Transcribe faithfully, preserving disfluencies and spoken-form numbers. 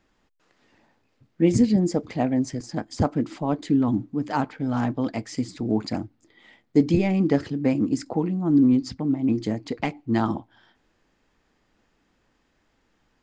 Residents of Clarence have su- suffered far too long without reliable access to water. The D A in Daglerbeng is calling on the municipal manager to act now